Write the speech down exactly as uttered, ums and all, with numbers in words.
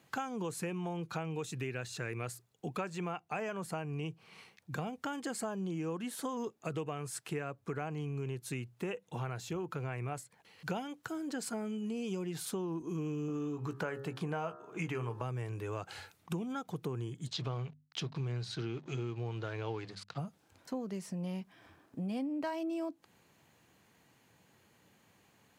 看護専門看護師でいらっしゃいます岡島彩乃さんに、がん患者さんに寄り添うアドバンスケアプランニングについてお話を伺います。がん患者さんに寄り添う具体的な医療の場面ではどんなことに一番直面する問題が多いですか？そうですね、年代によって